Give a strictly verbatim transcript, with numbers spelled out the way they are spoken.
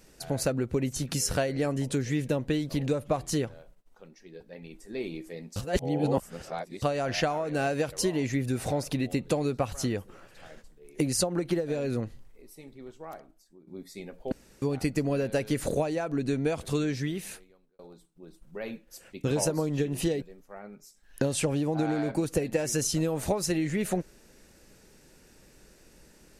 Le responsable politique israélien dit aux Juifs d'un pays qu'ils doivent partir. Ariel Sharon a averti les Juifs de France qu'il était temps de partir. Et il semble qu'il avait raison. Nous avons été témoins d'attaques effroyables, de meurtres de Juifs. Récemment, une jeune fille, a... un survivant de l'Holocauste, a été assassiné en France et les Juifs ont...